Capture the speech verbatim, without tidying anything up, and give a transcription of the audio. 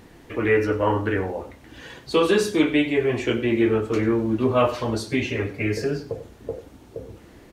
calculate the boundary wall. So this will be given, should be given for you. We do have some special cases.